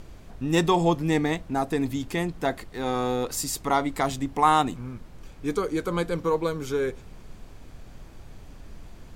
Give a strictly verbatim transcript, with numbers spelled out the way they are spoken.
nedohodneme na ten víkend, tak uh, si spraví každý plány. Je, to, je tam aj ten problém, že